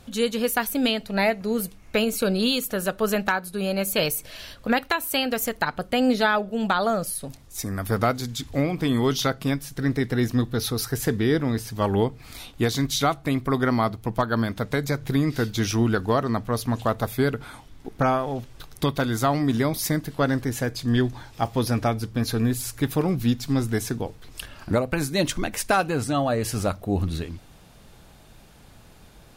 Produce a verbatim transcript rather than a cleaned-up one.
dia de ressarcimento, né, dos pensionistas, aposentados do I N S S. Como é que está sendo essa etapa? Tem já algum balanço? Sim, na verdade, de ontem e hoje já quinhentas e trinta e três mil pessoas receberam esse valor e a gente já tem programado para o pagamento até dia trinta de julho agora, na próxima quarta-feira, para totalizar um milhão cento e quarenta e sete mil aposentados e pensionistas que foram vítimas desse golpe. Agora, presidente, como é que está a adesão a esses acordos aí?